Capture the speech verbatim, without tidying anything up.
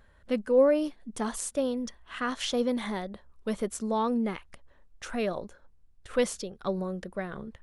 The gory, dust-stained, half-shaven head, with its long neck, trailed, twisting along the ground.